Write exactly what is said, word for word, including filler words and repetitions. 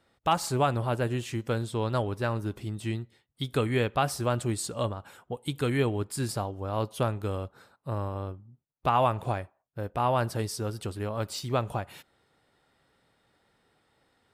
八十万的话再去区分说，那我这样子平均一个月八十万除以十二嘛，我一个月我至少我要赚个呃八万块，对，八万乘以十二是九十六，呃七万块。